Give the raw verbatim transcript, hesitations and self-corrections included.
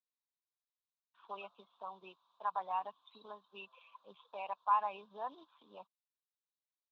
foi a questão de trabalhar as filas de espera para exames, e